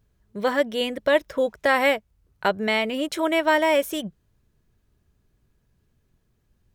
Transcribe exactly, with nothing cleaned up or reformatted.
वह गेंद पर थूकता है। अब मैं नहीं छूने वाला ऐसी